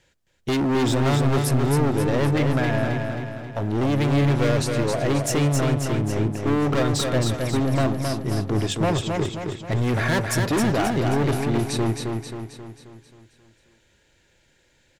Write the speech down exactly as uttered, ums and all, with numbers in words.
It was unwritten rule that every man, on leaving university or eighteen, nineteen, they would all go and spend three months in a Buddhist monastery. And you had to do that in order for you to